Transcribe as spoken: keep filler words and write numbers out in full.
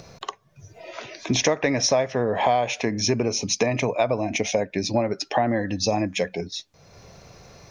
Constructing a cipher or hash to exhibit a substantial avalanche effect is one of its primary design objectives.